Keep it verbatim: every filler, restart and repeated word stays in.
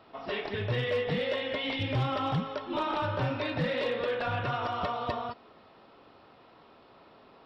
सिख दे देवी मां मातंग देव डाला।